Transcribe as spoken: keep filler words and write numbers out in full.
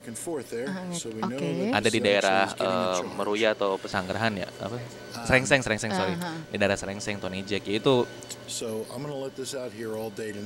Okay. Ada di daerah uh, Meruya atau Pesanggerahan ya, apa? Serengseng, Serengseng sorry, uh-huh. di daerah Serengseng, Tony Jack itu.